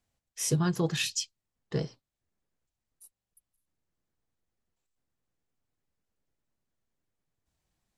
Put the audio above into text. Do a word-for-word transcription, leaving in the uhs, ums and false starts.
喜欢做的事情。对，